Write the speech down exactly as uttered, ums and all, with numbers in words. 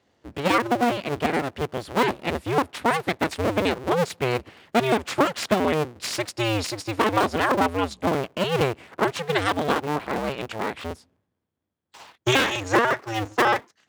be out of the way and get out of people's way. And if you have traffic that's moving at low speed, then you have trucks going sixty, sixty-five miles an hour, everyone's going eighty. Aren't you going to have a lot more highway interactions? Yeah, exactly. In fact,